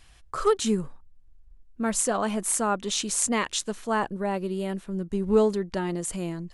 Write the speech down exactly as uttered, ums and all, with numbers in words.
Could you?" Marcella had sobbed as she snatched the flat and Raggedy Ann from the bewildered Dinah's hand.